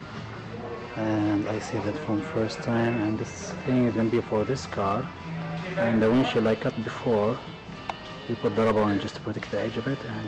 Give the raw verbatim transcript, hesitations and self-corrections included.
and I see that from first time, and this thing is gonna be for this car. And the windshield I cut before, we put the rubber on just to protect the edge of it, and